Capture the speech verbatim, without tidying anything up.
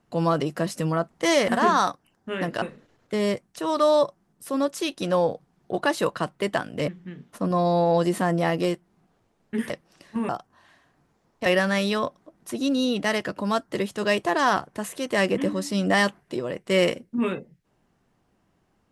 こまで行かしてもらってから、はい。なんか、で、ちょうどその地域のお菓子を買ってたんで、うんうん。そのおじさんにあげて、はい。あいや、いらないよ。次に誰か困ってる人がいたら助けてあげてほしいんだよって言われて、はい。